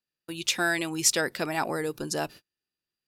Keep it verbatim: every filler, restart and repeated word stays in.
you turn and we start coming out where it opens up.